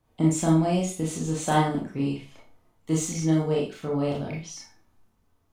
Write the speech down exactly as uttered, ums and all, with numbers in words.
In some ways, this is a silent grief. This is no wake for wailers.